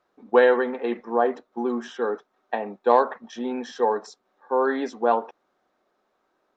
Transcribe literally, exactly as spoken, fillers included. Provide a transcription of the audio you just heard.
wearing a bright blue shirt and dark jean shorts, hurries welcome.